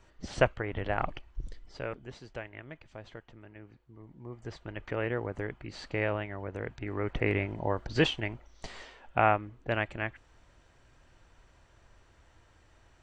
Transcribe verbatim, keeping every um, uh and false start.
separated out. So this is dynamic. If I start to maneuver, move this manipulator, whether it be scaling or whether it be rotating or positioning, um, then I can actually